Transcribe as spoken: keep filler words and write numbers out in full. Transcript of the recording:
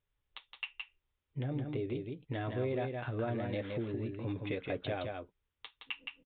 Namutebi nahwera abaana n'efuuzi omu kicweka kyabo.